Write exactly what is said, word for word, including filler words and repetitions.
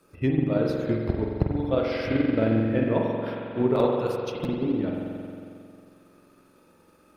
Hinweis für Purpura Schönlein-Henoch oder auch das Chikungunya.